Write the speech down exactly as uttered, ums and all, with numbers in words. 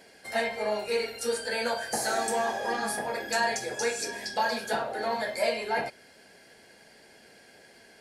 Paper don't get it twisted, ain't no sun won't run, swear to God it get wicked. Bodies dropping on the daily like